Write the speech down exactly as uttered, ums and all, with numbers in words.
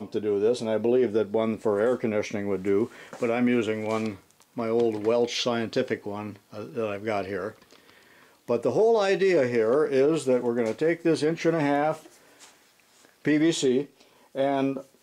to do this, and I believe that one for air conditioning would do, but I'm using one, my old Welch Scientific one uh, that I've got here. But the whole idea here is that we're going to take this inch and a half P V C, and